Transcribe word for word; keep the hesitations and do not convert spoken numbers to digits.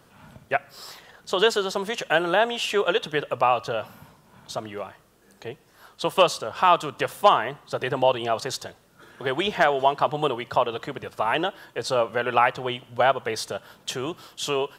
Yeah. So this is some feature. And let me show a little bit about uh, some U I. Okay. So first, uh, how to define the data model in our system. Okay, we have one component we call it the Cube Designer. It's a very lightweight web-based uh, tool. So